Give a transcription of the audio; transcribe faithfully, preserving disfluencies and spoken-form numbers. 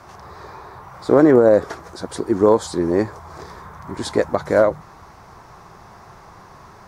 So anyway, it's absolutely roasting in here. I'll just get back out.